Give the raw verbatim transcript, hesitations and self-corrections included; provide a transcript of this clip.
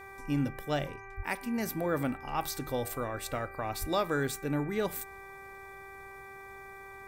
in the play, acting as more of an obstacle for our star-crossed lovers than a real